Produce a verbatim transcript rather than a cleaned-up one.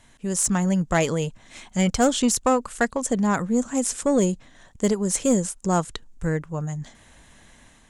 He was smiling brightly, and until she spoke, Freckles had not realized fully that it was his loved Bird Woman.